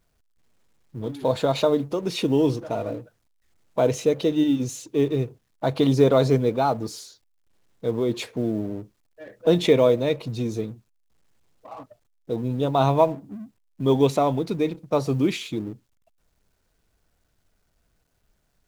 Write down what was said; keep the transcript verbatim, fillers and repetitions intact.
Muito forte. Eu achava ele todo estiloso, cara. Parecia aqueles, eh, eh, aqueles heróis renegados. Eu vou, tipo, anti-herói, né? Que dizem. Eu me amarrava. Eu gostava muito dele por causa do estilo.